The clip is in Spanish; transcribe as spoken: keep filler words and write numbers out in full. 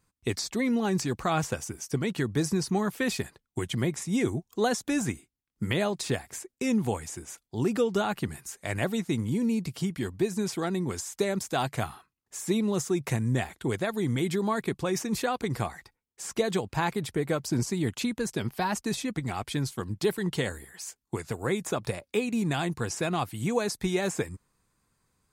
It streamlines your processes to make your business more efficient, which makes you less busy. Mail checks, invoices, legal documents, and everything you need to keep your business running with Stamps dot com. Seamlessly connect with every major marketplace and shopping cart. Schedule package pickups and see your cheapest and fastest shipping options from different carriers, with rates up to eighty-nine percent off U S P S and